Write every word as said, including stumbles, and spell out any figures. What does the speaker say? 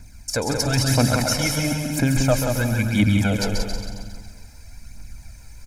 der Unterricht von aktiven Filmschaffenden gegeben wird.